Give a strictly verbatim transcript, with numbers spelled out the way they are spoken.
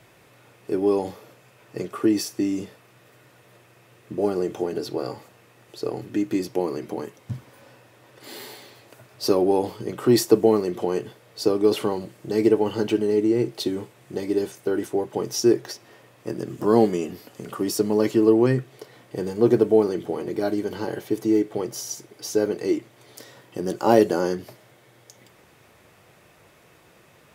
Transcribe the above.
it will increase the boiling point as well. So B P's boiling point. So we'll increase the boiling point. So it goes from negative one hundred eighty-eight to negative thirty-four point six. And then bromine, increase the molecular weight. And then look at the boiling point. It got even higher, fifty-eight point seven eight. And then iodine,